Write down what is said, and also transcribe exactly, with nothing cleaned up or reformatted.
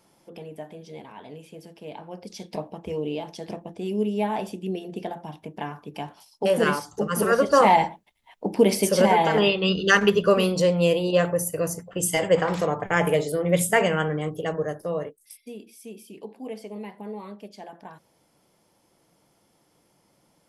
organizzata in generale, nel senso che a volte c'è troppa teoria, c'è troppa teoria e si dimentica la parte pratica, oppure, s- Esatto, ma oppure se soprattutto, c'è, oppure se soprattutto c'è, nei- nei- in ambiti come ingegneria, queste cose qui serve tanto la pratica. Ci sono università che non hanno neanche i laboratori. sì, sì, sì, oppure secondo me quando anche c'è la pratica